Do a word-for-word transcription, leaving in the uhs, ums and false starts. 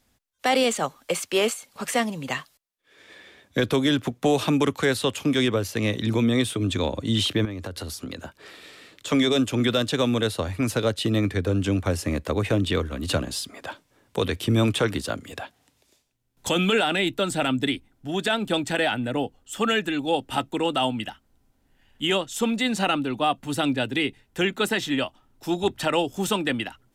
파리에서 에스비에스 곽상은입니다. 독일 북부 함부르크에서 총격이 발생해 일곱 명이 숨지고 이십여 명이 다쳤습니다. 총격은 종교단체 건물에서 행사가 진행되던 중 발생했다고 현지 언론이 전했습니다. 보도 김영철 기자입니다. 건물 안에 있던 사람들이 무장 경찰의 안내로 손을 들고 밖으로 나옵니다. 이어 숨진 사람들과 부상자들이 들것에 실려 구급차로 후송됩니다.